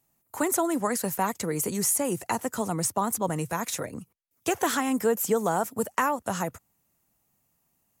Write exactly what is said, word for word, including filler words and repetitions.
Quince only works with factories that use safe, ethical, and responsible manufacturing. Get the high-end goods you'll love without the high price.